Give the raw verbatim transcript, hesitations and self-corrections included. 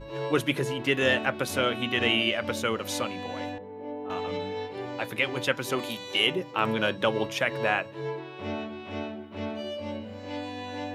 was because he did an episode. He did a episode of Sonny Boy. Um, I forget which episode he did. I'm gonna double check that